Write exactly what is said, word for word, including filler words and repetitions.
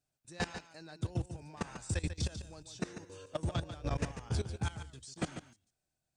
down and I go for mine. Say check one, two, I run down the line. To the average of C.